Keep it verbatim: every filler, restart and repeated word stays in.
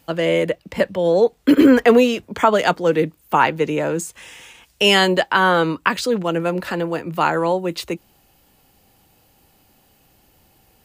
beloved Pitbull. And we probably uploaded five videos. And um, actually one of them kind of went viral, which the